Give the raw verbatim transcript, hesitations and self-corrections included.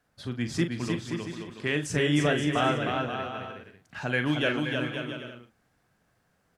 sus discípulos que él se iba al Padre. Aleluya, aleluya, aleluya.